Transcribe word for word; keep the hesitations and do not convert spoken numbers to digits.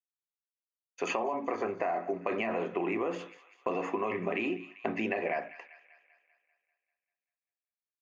Se solen presentar acompanyades d'olives o de fonoll marí envinagrat.